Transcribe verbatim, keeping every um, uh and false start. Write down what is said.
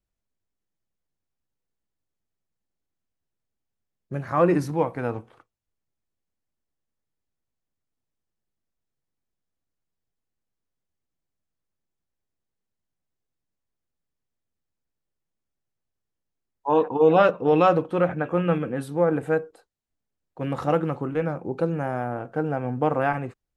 من حوالي اسبوع كده يا دكتور. وال- والله والله يا دكتور، احنا كنا من الاسبوع اللي فات كنا خرجنا كلنا وكلنا كلنا من بره يعني.